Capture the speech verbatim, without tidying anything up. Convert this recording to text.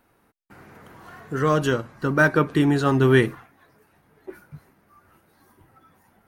Roger, the backup team is on the way.